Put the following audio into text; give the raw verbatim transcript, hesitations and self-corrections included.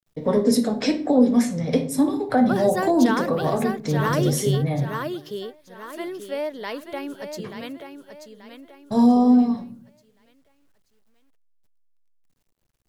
ご、ろくじかん結構いますね。え、その他にも講義とかがあるっていうことですよね。फिल्म fair life time achievement ああ、